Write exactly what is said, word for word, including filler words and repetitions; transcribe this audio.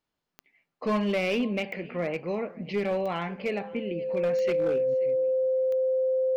Con lei MacGregor girò anche la pellicola seguente.